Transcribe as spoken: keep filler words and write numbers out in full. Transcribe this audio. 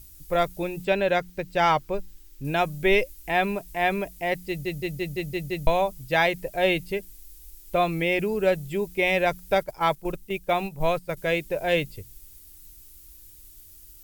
प्रकुञ्चन रक्तचाप नब्बे M M H भऽ जाइत अछि तऽ मेरुरज्जुकेँ रक्तक आपूर्ति कम भऽ सकैत अछि।